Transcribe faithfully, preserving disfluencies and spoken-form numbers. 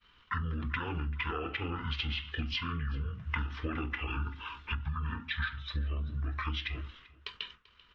Im modernen Theater ist das Proszenium der Vorderteil der Bühne zwischen Vorhang und Orchester.